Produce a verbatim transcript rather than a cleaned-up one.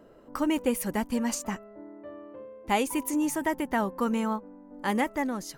込めて育てました。大切に育てたお米をあなたの食